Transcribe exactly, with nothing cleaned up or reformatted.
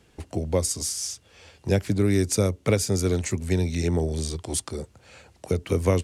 в колба с някакви други яйца. Пресен зеленчук винаги е имало за закуска, което е важно.